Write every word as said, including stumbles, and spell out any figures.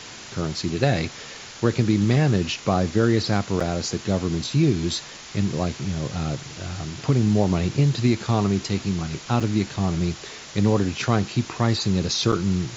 currency today, where it can be managed by various apparatus that governments use in, like, you know, uh, um, putting more money into the economy, taking money out of the economy in order to try and keep pricing at a certain